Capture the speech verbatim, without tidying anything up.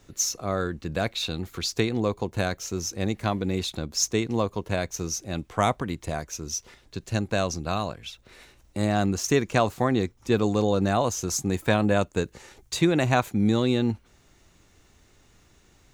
It's our deduction for state and local taxes, any combination of state and local taxes and property taxes, to ten thousand dollars. And the state of California did a little analysis, and they found out that two and a half million